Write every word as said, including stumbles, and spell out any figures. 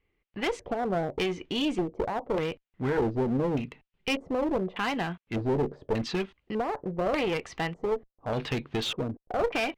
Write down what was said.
This camera is easy to operate. Where is it made? It's made in China. Is it expensive? Not very expensive. I'll take this one. Okay.